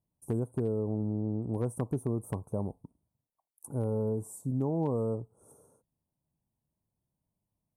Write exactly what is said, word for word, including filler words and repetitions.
C'est-à-dire qu'on on reste un peu sur notre faim, clairement. Euh, sinon, euh,